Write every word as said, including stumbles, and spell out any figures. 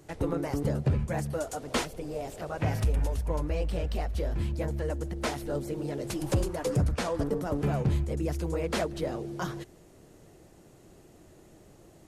I'm a master, quick grasper of a gangster ass. Cover basket, most grown man can't capture. Young fella with the fast flow, see me on the T V. Now the upper pole at the popo. They be asking where JoJo. Uh.